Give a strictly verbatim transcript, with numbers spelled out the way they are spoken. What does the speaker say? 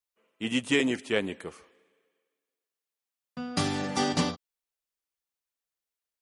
и детей нефтяников.